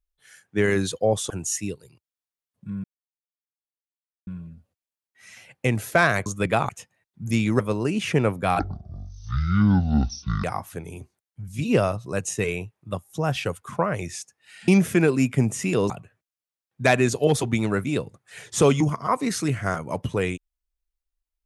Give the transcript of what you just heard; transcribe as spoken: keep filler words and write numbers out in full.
there is also concealing. Mm. Mm. In fact, the God, the revelation of God via the theophany, via, let's say, the flesh of Christ, infinitely conceals God that is also being revealed. So you obviously have a play